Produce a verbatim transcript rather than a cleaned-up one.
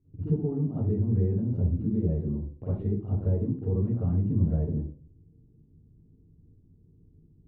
മിക്കപ്പോഴും അദ്ദേഹം വേദന സഹിക്കുകയായിരുന്നു, പക്ഷേ അക്കാര്യം പുറമെ കാണിക്കുന്നുണ്ടായിരുന്നു.